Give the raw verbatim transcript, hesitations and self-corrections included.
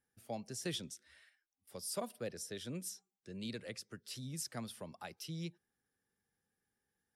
informed decisions. For software decisions, the needed expertise comes from I T,